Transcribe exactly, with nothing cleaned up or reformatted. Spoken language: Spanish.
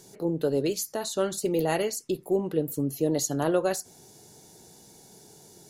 punto de vista son similares y cumplen funciones análogas